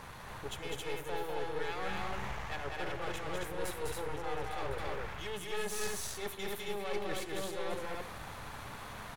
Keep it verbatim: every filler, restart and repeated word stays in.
which means they fall to the ground and are pretty much worthless for horizontal color. Use this if you feel like your skills go up.